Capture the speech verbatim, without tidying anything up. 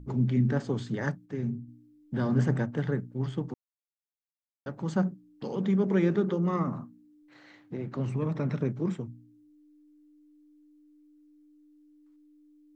con quién te asociaste, de dónde sacaste el recurso. Porque las cosas, todo tipo de proyecto toma, eh, consume bastantes recursos.